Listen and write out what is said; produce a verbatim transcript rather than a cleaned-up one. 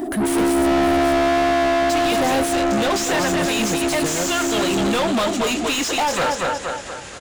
To you guys, no setup fees and certainly no monthly fees ever.